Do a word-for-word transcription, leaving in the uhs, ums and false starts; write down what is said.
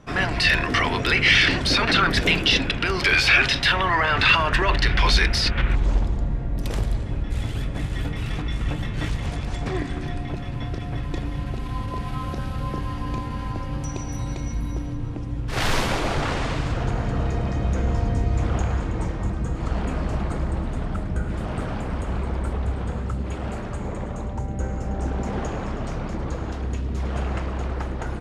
Mountain, probably. Sometimes ancient builders had to tunnel around hard rock deposits.